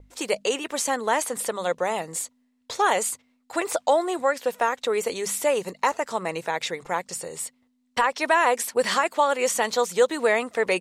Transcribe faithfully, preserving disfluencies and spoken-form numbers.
fifty to eighty percent less than similar brands. Plus, Quince only works with factories that use safe and ethical manufacturing practices. Pack your bags with high-quality essentials you'll be wearing for vacation.